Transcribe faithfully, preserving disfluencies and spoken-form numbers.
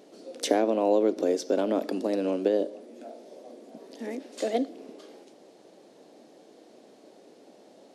traveling all over the place, but I'm not complaining one bit. All right, go ahead.